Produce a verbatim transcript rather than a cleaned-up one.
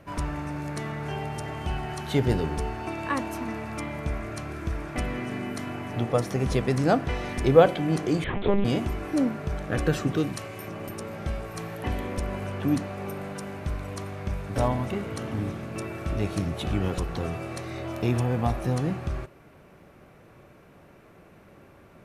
চেপে দেবো। আচ্ছা, দুপাশ থেকে চেপে দিলাম। এবার তুমি এই সুতো নিয়ে একটা সুতো তুমি দাও আমাকে, দেখিয়ে দিচ্ছি কীভাবে করতে হবে। এইভাবে বাঁধতে হবে,